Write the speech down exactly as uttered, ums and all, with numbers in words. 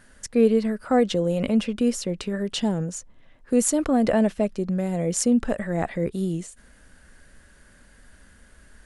greeted her cordially and introduced her to her chums, whose simple and unaffected manner soon put her at her ease.